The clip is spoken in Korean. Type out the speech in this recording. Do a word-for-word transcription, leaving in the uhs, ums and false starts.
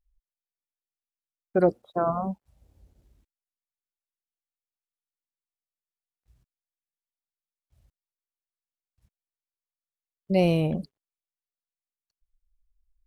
그렇죠. 네.